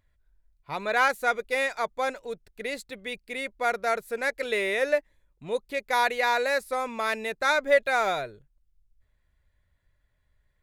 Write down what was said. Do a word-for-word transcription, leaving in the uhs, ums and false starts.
हमरासभकेँ अपन उत्कृष्ट बिक्री प्रदर्शनक लेल मुख्य कार्यालयसँ मान्यता भेटल।